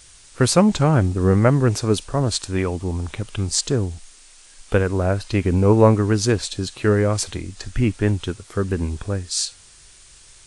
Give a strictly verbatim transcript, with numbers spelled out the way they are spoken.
For some time the remembrance of his promise to the old woman kept him still, but at last he could no longer resist his curiosity to peep into the forbidden place.